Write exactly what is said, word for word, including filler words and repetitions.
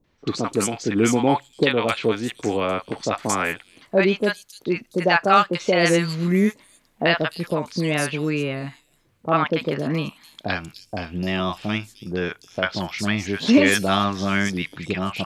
Tout simplement, c'est le moment qu'elle aura choisi pour, euh, pour sa fin à elle. Ok, toi, tu es d'accord que si elle avait voulu, elle aurait pu continuer à jouer euh, pendant quelques années. Elle, elle venait enfin de faire son chemin jusque dans un des plus grands championnats